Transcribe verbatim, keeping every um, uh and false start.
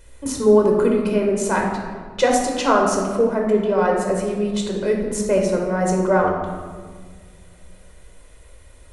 Once more the kudu came in sight, just a chance at four hundred yards as he reached an open space on rising ground.